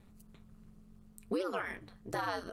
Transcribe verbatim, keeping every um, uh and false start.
We learned that